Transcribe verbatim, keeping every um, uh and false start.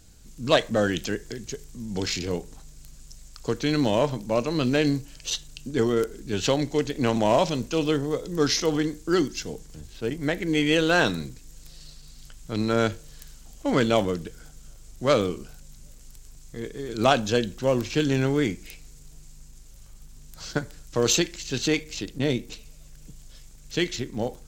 blackberry tr- tr- bushes up. Cutting them off at bottom, and then they were there's some cutting them off until they were shoving roots up. See, making it a land. And uh, oh, we know it. Well, uh, lads had twelve shilling a week for six to six at night. Six it more.